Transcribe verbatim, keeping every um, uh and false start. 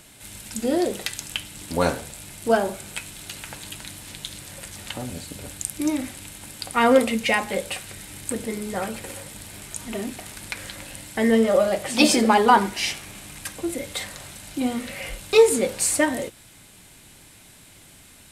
Good. Well. Well. Fun, isn't it? Yeah. I want to jab it with a knife. I don't. And then it will explode. This is my lunch. Is it? Yeah. Is it so?